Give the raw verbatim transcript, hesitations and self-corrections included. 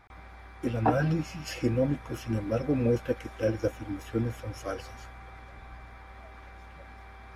El análisis genómico, sin embargo, muestra que tales afirmaciones son falsas.